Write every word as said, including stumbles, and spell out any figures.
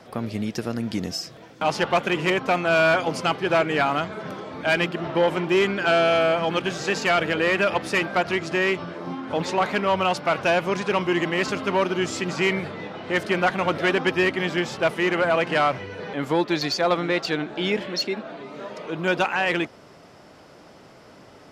kwam genieten van een Guinness. Als je Patrick heet, dan uh, ontsnap je daar niet aan. Hè? En ik heb bovendien uh, ondertussen zes jaar geleden op Saint Patrick's Day ontslag genomen als partijvoorzitter om burgemeester te worden. Dus sindsdien heeft die dag nog een tweede betekenis, dus dat vieren we elk jaar. En voelt u zichzelf een beetje een Ier misschien? Nee, dat eigenlijk